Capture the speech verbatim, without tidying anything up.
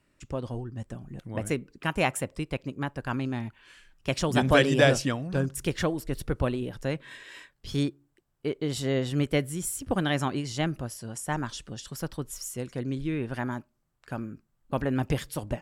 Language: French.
suis pas drôle, mettons. Là. Ouais. Ben, quand tu es accepté, techniquement, tu as quand même un, quelque chose à pas lire. Une validation. Tu as un petit quelque chose que tu peux pas lire. T'sais. Puis, je, je m'étais dit, si pour une raison X, j'aime pas ça, ça marche pas, je trouve ça trop difficile, que le milieu est vraiment comme complètement perturbant.